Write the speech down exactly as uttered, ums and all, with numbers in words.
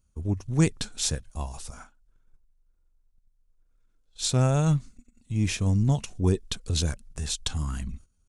"Would wit," said Arthur. "Sir, ye shall not wit as at this time.